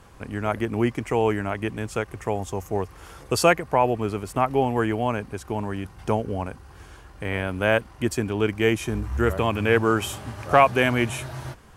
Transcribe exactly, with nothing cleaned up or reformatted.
You're not getting weed control, you're not getting insect control and so forth. The second problem is if it's not going where you want it, it's going where you don't want it. And that gets into litigation, drift right. onto neighbors, right. crop damage,